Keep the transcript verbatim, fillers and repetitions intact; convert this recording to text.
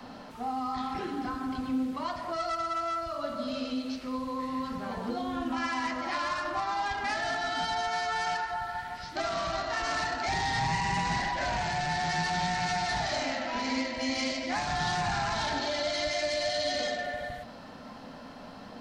Там к нему подходит, что задумать Амора, что-то где-то примечает.